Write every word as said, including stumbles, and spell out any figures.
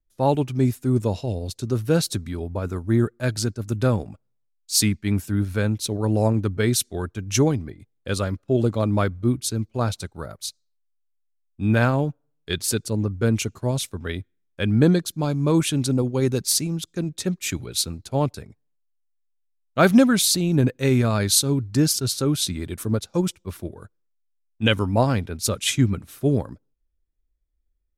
followed me through the halls to the vestibule by the rear exit of the dome, seeping through vents or along the baseboard to join me as I'm pulling on my boots and plastic wraps. Now, it sits on the bench across from me and mimics my motions in a way that seems contemptuous and taunting. I've never seen an A I so disassociated from its host before, never mind in such human form.